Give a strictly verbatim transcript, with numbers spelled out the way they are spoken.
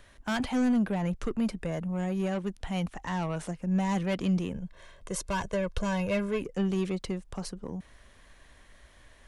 Aunt Helen and Granny put me to bed, where I yelled with pain for hours like a mad red Indian, despite their applying every alleviative possible.